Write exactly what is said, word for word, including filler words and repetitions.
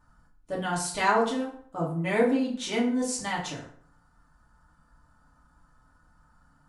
The nostalgia of nervy Jim the Snatcher.